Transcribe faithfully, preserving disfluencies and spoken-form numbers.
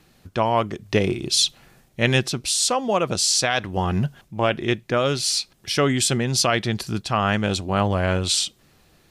Dog Days. And it's a, somewhat of a sad one, but it does show you some insight into the time as well as